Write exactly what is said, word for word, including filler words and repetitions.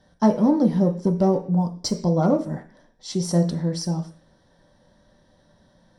"I only hope the boat won't tipple over," she said to herself.